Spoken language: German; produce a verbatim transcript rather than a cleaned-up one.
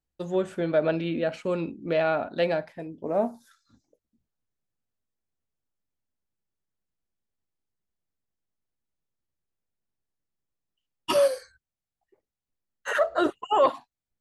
so wohlfühlen, weil man die ja schon mehr länger kennt, oder? Ach so.